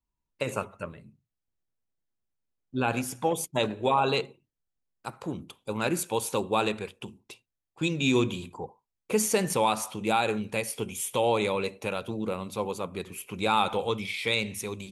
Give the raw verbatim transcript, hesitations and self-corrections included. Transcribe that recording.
Esattamente. La risposta è uguale, appunto, è una risposta uguale per tutti. Quindi io dico, che senso ha studiare un testo di storia o letteratura, non so cosa abbia tu studiato, o di scienze o di